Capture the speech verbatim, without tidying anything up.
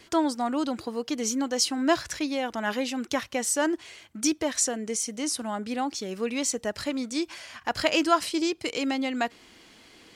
intenses dans l'Aude ont provoqué des inondations meurtrières dans la région de Carcassonne. Dix personnes décédées selon un bilan qui a évolué cet après-midi. Après Édouard Philippe, Emmanuel Macron.